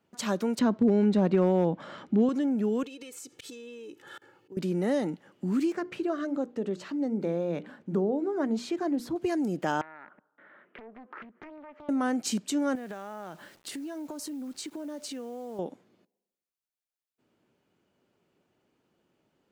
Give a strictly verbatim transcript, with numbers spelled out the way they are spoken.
자동차 보험 자료, 모든 요리 레시피. 우리는 우리가 필요한 것들을 찾는데 너무 많은 시간을 소비합니다. 결국 급한 것에만 집중하느라 중요한 것을 놓치곤 하지요.